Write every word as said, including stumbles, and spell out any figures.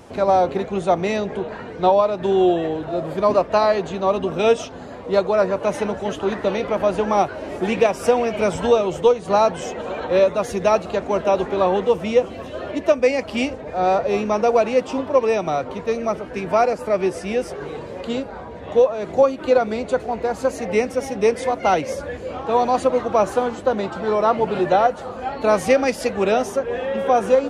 Aquela, aquele cruzamento na hora do, do final da tarde, na hora do rush, e agora já está sendo construído também para fazer uma ligação entre as duas, os dois lados é, da cidade, que é cortado pela rodovia. E também aqui ah, em Mandaguaria tinha um problema, aqui tem, uma, tem várias travessias que co corriqueiramente acontecem acidentes, acidentes fatais. Então a nossa preocupação é justamente melhorar a mobilidade, trazer mais segurança e fazer